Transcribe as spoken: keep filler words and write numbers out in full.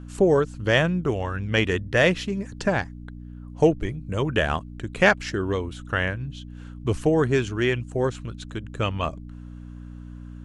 Fourth Van Dorn made a dashing attack, hoping, no doubt, to capture Rosecrans before his reinforcements could come up.